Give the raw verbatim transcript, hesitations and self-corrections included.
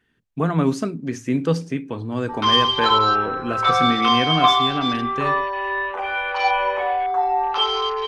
Bueno, me gustan distintos tipos, ¿no? De comedia, pero las que se me vinieron así a la mente.